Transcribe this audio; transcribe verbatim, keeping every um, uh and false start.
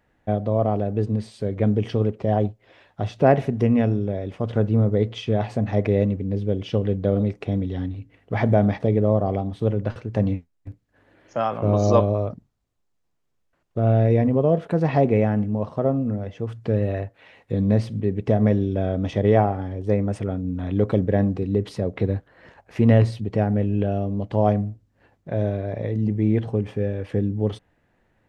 ادور على بيزنس جنب الشغل بتاعي. عشان تعرف الدنيا ال- الفترة دي ما بقتش احسن حاجة يعني بالنسبة للشغل الدوامي الكامل، يعني الواحد بقى محتاج يدور على مصادر دخل تانية. ف... فعلا بالظبط. ف يعني بدور في كذا حاجة. يعني مؤخرا شفت آه، الناس ب- بتعمل آه، مشاريع زي مثلا لوكال براند اللبس او كده. في ناس بتعمل آه، مطاعم. آه، اللي بيدخل في في البورصة